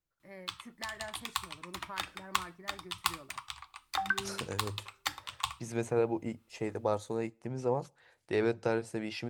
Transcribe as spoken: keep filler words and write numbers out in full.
e, Türklerden seçmiyorlar. Onu partiler markiler götürüyorlar. Evet. Biz mesela bu ilk şeyde Barcelona'ya gittiğimiz zaman devlet dairesinde bir işimiz